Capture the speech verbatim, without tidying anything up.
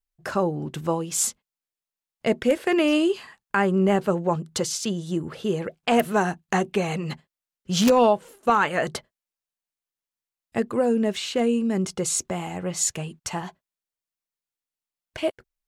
cold voice. "Epiphany, I never want to see you here ever again. You're fired." A groan of shame and despair escaped her. Pip